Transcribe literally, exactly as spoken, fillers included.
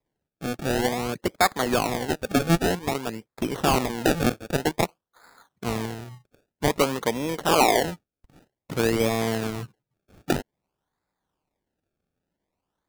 Thì uh, TikTok mà dọn môi mình chỉ so mình trên TikTok uh, mối tình cũng khá là ổn. Thì uh,